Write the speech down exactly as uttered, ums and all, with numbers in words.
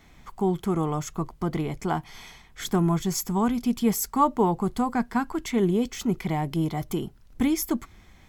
kulturološkog podrijetla, što može stvoriti tjeskobu oko toga kako će liječnik reagirati. Pristup